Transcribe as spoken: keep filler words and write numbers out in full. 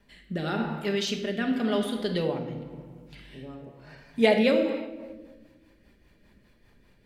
Da, și predam cam la o sută de oameni. Wow. Iar eu